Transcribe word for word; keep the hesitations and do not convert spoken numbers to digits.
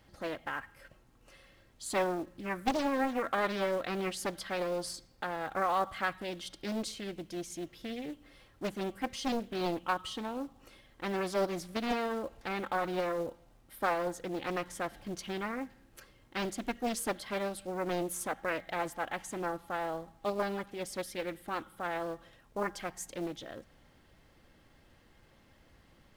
play it back. So your video, your audio, and your subtitles uh, are all packaged into the D C P, with encryption being optional, and the result is video and audio files in the M X F container, and typically subtitles will remain separate as that X M L file, along with the associated font file or text images.